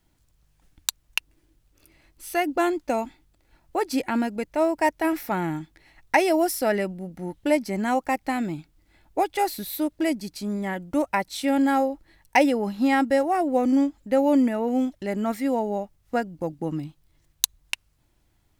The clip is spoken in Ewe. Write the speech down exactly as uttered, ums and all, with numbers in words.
Se gbãtɔ, wodzi amegbetɔwo katã faa, eye wosɔ le bubu kple dze na wo katã me. Wotsɔ susu kple dzitsinya ɖo atsyɔ̃ na wo, eye wòhiã be woawɔ nu ɖe wo nɔewo ŋu le nɔviwɔwɔ ƒe gbɔgbɔ me.